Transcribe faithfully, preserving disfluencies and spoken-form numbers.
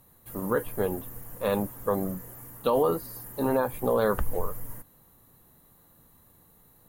to Richmond and from Dulles International Airport.